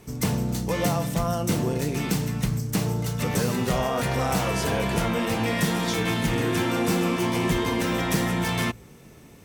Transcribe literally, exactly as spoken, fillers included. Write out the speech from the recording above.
Well, I'll find a way for them dark clouds that are coming into view.